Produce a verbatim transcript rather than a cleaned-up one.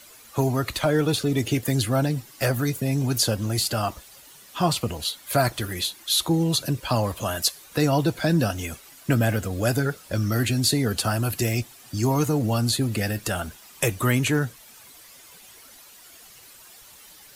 who work tirelessly to keep things running, everything would suddenly stop. Hospitals, factories, schools, and power plants, they all depend on you. No matter the weather, emergency, or time of day, you're the ones who get it done. At Grainger,